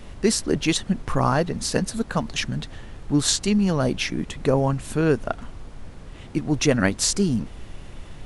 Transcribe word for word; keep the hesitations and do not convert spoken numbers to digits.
This legitimate pride and sense of accomplishment will stimulate you to go on further. It will generate steam.